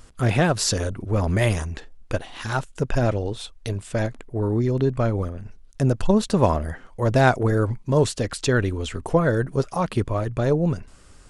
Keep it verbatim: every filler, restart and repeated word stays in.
I have said well-manned, but half the paddles, in fact, were wielded by women. And the post of honor, or that where most dexterity was required, was occupied by a woman.